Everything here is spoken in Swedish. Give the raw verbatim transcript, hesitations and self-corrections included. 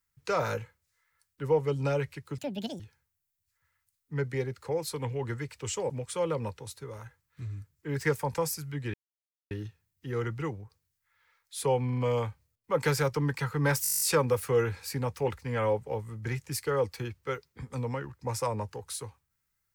Där, det var väl Närke Kulturbryggeri med Berit Karlsson och H G Viktorsson som också har lämnat oss tyvärr. Mm. Det är ett helt fantastiskt bryggeri i Örebro som man kan säga att de är kanske mest kända för sina tolkningar av, av brittiska öltyper, men de har gjort massa annat också.